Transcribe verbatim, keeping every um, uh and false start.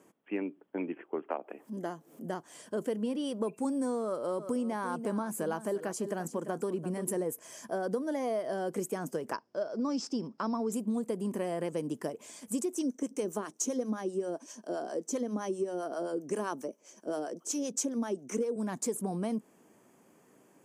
fiind în dificultate. Da, da. Fermierii pun pâinea, pâinea pe masă, la fel ca și transportatorii, bineînțeles. Domnule Cristian Stoica, noi știm, am auzit multe dintre revendicări. Ziceți-mi câteva, cele mai, cele mai grave. Ce e cel mai greu în acest moment?